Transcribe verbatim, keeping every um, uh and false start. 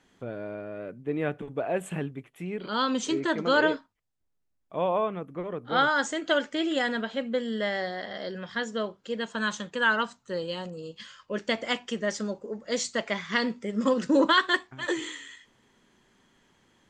فالدنيا هتبقى اسهل بكتير. اه مش انت إيه كمان ايه. تجارة؟ اه اه انا تجاره تجاره. اه اصل انت قلت لي انا بحب ال- المحاسبة وكده، فانا عشان كده عرفت يعني، قلت اتأكد عشان ما ابقاش تكهنت الموضوع.